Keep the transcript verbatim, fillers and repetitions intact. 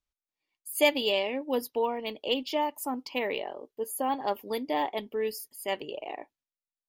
Sevier was born in Ajax, Ontario, the son of Linda and Bruce Sevier.